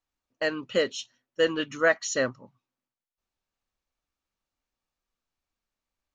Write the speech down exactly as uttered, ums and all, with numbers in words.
and pitch than the direct sample.